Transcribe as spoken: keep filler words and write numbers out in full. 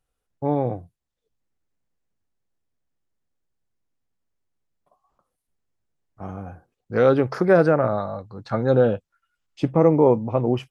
어, 아, 내가 좀 크게 하잖아. 그 작년에 집 파는 거 한 오십